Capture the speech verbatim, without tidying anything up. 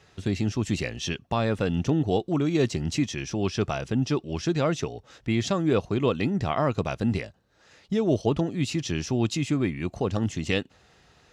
最新数据显示，八月份中国物流业景气指数是百分之五十点九，比上月回落零点二个百分点。业务活动预期指数继续位于扩张区间。